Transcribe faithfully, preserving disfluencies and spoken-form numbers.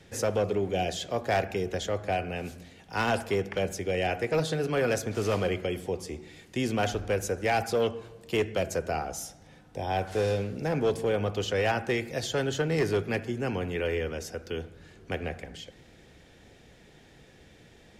Szabadrúgás, akár kétes, akár nem. Állt két percig a játék. Lassan ez olyan lesz, mint az amerikai foci. Tíz másodpercet játszol, két percet állsz. Tehát nem volt folyamatos a játék, ez sajnos a nézőknek így nem annyira élvezhető, meg nekem sem.